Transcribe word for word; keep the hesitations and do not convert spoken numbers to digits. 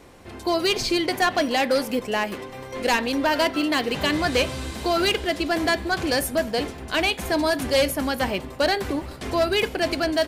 कोविशिल्डचा पहिला डोस घेतला आहे। ग्रामीण भागातील नागरिकांमध्ये कोविड प्रतिबंधात्मक लस बद्दल अनेक समज गैरसमज आहेत, परंतु कोविड प्रतिबंधात्मक